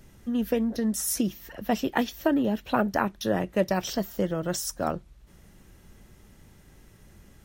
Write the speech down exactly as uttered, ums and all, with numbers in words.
ni fynd yn syth, felly aethon ni ar plant adre gyda'r llythyr o'r ysgol.